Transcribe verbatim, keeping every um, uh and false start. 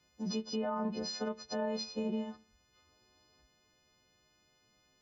Дикий ангел, сорок вторая серия.